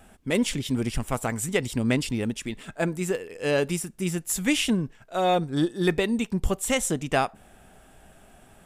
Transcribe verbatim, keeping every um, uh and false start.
menschlichen, würde ich schon fast sagen, es sind ja nicht nur Menschen, die da mitspielen, ähm, diese, äh, diese, diese zwischen ähm, lebendigen Prozesse, die da